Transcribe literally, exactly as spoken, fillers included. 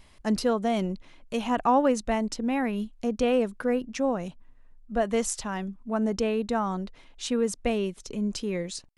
Until then, it had always been to Mary a day of great joy, but this time, when the day dawned, she was bathed in tears.